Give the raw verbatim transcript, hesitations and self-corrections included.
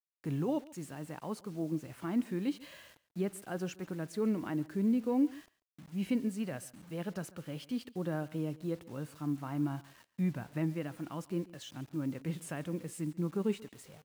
gelobt, sie sei sehr ausgewogen, sehr feinfühlig. Jetzt also Spekulationen um eine Kündigung. Wie finden Sie das? Wäre das berechtigt oder reagiert Wolfram Weimer über? Wenn wir davon ausgehen, es stand nur in der Bild-Zeitung, es sind nur Gerüchte bisher.